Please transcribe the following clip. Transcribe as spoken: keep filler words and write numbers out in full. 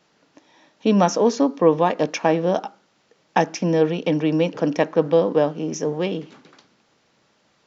he must also provide A travel itinerary and remain contactable while he is away